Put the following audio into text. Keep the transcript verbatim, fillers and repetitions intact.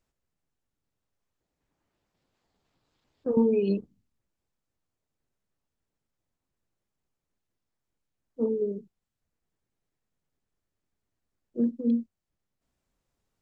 Oui, oui. Mhm.